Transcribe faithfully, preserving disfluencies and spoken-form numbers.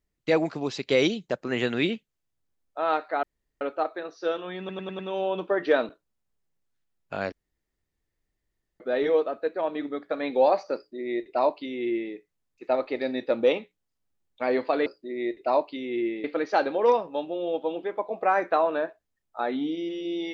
Tem algum que você quer ir? Tá planejando ir? Ah, cara, eu tava pensando em ir no, no, no, no Pearl Jam. Ah, é. Daí eu até tenho um amigo meu que também gosta e tal, que, que tava querendo ir também. Aí eu falei e tal, que... Eu falei assim, ah, demorou, vamos, vamos ver pra comprar e tal, né? Aí